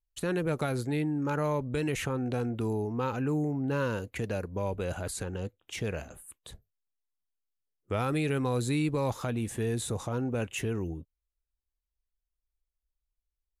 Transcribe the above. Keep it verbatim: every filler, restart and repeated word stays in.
رفتن به غزنین مرا بنشاندند و معلوم نه که در باب حسنک چه رفت و امیر ماضی با خلیفه سخن بر چه رود.